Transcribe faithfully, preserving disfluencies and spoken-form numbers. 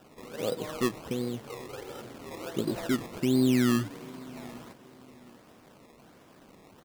Got the sixteen. Got the sixteen.